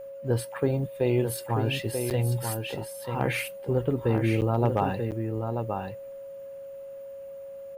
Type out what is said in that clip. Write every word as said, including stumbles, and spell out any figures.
The screen fades while she sings the hushed little baby lullaby.